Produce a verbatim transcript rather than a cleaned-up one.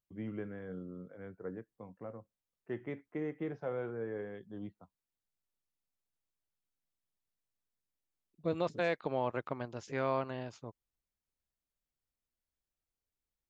audible en el, en el trayecto, claro. ¿Qué, qué, qué quieres saber de, de Ibiza? Pues no sé, como recomendaciones o